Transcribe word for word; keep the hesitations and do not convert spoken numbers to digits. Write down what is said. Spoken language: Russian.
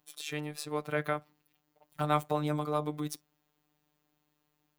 в течение всего трека, она вполне могла бы быть